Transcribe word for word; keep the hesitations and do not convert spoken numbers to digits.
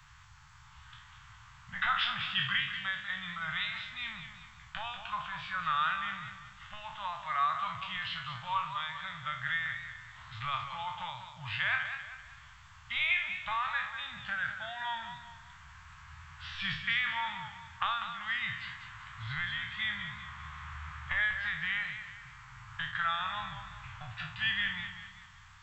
nekakšen hibrid med enim resnim, polprofesionalnim fotoaparatom, ki je še dovolj majhen, da gre z lahkoto v žep, in pametnim telefonom s sistemom Android z velikim L C D ekranom, občutljivim